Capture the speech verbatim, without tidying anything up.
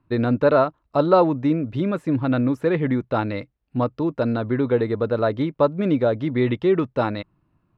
ನಂತರ ಅಲ್ಲಾವುದ್ದೀನ್ ಭೀಮಸಿಂಹನನ್ನು ಸೆರೆಹಿಡಿಯುತ್ತಾನೆ ಮತ್ತು ತನ್ನ ಬಿಡುಗಡೆಗೆ ಬದಲಾಗಿ ಪದ್ಮಿನಿಗಾಗಿ ಬೇಡಿಕೆ ಇಡುತ್ತಾನೆ.